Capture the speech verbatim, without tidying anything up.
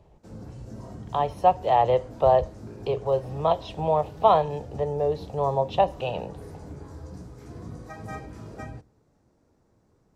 I sucked at it, but it was much more fun than most normal chess games.